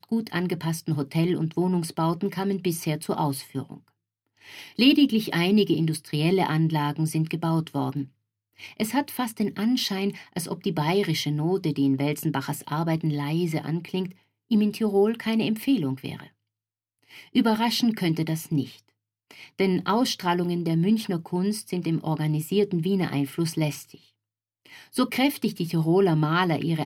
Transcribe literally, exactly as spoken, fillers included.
gut angepassten Hotel- und Wohnungsbauten kamen bisher zur Ausführung. Lediglich einige industrielle Anlagen sind gebaut worden. Es hat fast den Anschein, als ob die bayerische Note, die in Welzenbachers Arbeiten leise anklingt, ihm in Tirol keine Empfehlung wäre. Überraschen könnte das nicht, denn Ausstrahlungen der Münchner Kunst sind dem organisierten Wiener Einfluss lästig. So kräftig die Tiroler Maler ihre